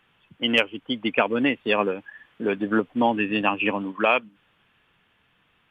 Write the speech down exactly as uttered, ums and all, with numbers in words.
énergétique décarbonée, c'est-à-dire le, le développement des énergies renouvelables.